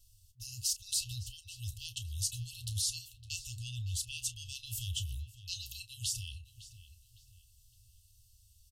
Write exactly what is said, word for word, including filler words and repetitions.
The exclusive partner of Batteries committed to safe, ethical, and responsible manufacturing. Elevate your style.